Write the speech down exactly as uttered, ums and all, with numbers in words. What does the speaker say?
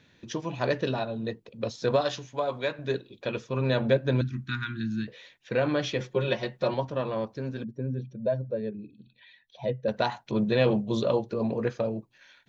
تشوفوا الحاجات اللي على النت، بس بقى شوفوا بقى بجد كاليفورنيا بجد المترو بتاعها عامل ازاي. فرام ماشية في كل حتة، المطرة لما بتنزل بتنزل تدغدغ ال- الحتة تحت، والدنيا بتبوظ أوي، بتبقى مقرفة أوي.